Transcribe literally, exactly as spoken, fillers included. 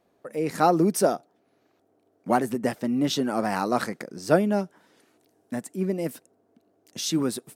or a chalutza. What is the definition of a halachic zayna? That's even if she was